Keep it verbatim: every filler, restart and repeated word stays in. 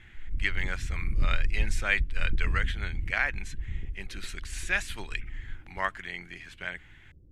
giving us some uh, insight, uh, direction, and guidance into successfully marketing the Hispanic